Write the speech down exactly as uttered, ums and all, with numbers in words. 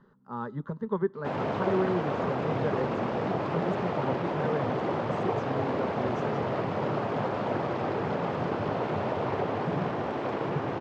Uh, you can think of it like a highway with a major exit. So just think of a big highway with six major places.